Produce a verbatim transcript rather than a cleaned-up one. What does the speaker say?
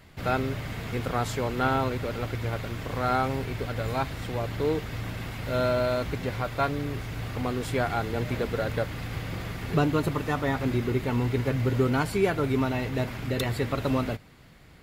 kejahatan internasional, itu adalah kejahatan perang, itu adalah suatu uh, kejahatan kemanusiaan yang tidak beradab. Bantuan seperti apa yang akan diberikan? Mungkin kan berdonasi atau gimana dari hasil pertemuan tadi?